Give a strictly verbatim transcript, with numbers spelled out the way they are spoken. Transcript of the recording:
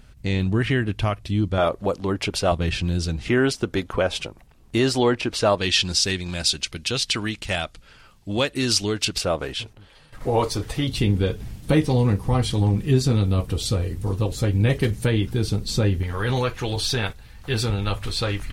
And we're here to talk to you about what Lordship Salvation is. And here's the big question. Is Lordship Salvation a saving message? But just to recap, what is Lordship Salvation? Well, it's a teaching that faith alone in Christ alone isn't enough to save. Or they'll say naked faith isn't saving, or intellectual assent isn't enough to save you.